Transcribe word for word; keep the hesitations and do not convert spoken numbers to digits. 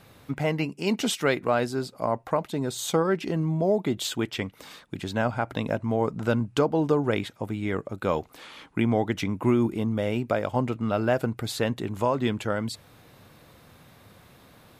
Impending interest rate rises are prompting a surge in mortgage switching, which is now happening at more than double the rate of a year ago. Remortgaging grew in May by one hundred eleven percent in volume terms.